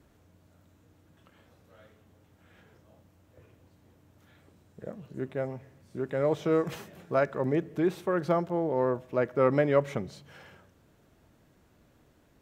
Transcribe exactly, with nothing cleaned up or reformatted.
Yeah, you can you can also like omit this, for example, or like there are many options.